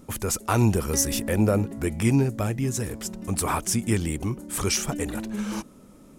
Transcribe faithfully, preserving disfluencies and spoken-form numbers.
auf das andere sich ändern, beginne bei dir selbst. Und so hat sie ihr Leben frisch verändert.